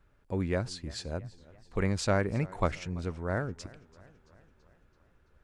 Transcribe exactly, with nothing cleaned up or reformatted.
"Oh yes," he said, putting aside any questions of rarity.